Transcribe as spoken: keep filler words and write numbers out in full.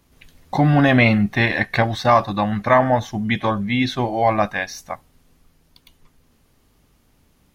Comunemente è causato da un trauma subito al viso o alla testa.